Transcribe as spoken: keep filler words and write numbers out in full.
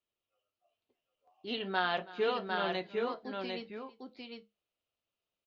Il marchio non è più utilizzato.